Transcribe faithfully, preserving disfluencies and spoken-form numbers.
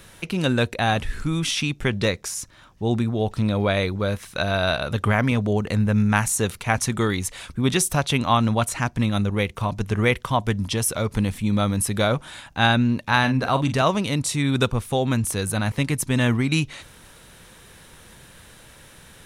Taking a look at who she predicts will be walking away with uh, the Grammy Award in the massive categories. We were just touching on what's happening on the red carpet. The red carpet just opened a few moments ago. Um, and I'll be delving into the performances. And I think it's been a really